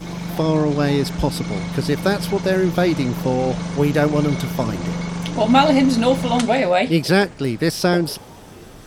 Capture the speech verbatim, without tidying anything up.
far away as possible, because if that's what they're invading for, we don't want them to find it. Well, Malahim's an awful long way away. Exactly. This sounds